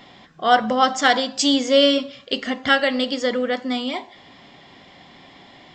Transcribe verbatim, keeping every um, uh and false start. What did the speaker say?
और बहुत सारी चीज़ें इकट्ठा करने की ज़रूरत नहीं है।